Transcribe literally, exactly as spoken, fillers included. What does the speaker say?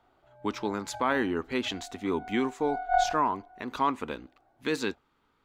which will inspire your patients to feel beautiful, strong, and confident. Visit